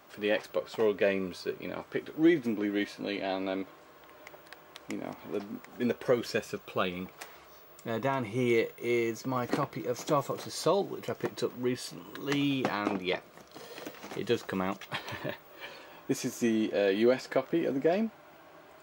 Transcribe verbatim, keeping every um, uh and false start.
for the Xbox. They're all games that, you know, I picked up reasonably recently, and um, you know, in the process of playing. Now down here is my copy of Star Fox Assault, which I picked up recently, and yeah, it does come out. This is the uh, U S copy of the game.